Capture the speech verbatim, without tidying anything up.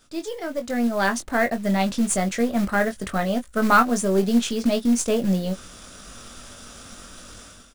Did you know that during the last part of the nineteenth century and part of the twentieth, Vermont was the leading cheese-making state in the U S?